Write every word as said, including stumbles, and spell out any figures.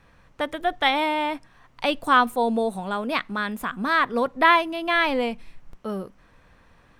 แต่แต่แต่แต่ไอความโฟโมของเราเนี่ยมันสามารถลดได้ง่ายๆเลยเออ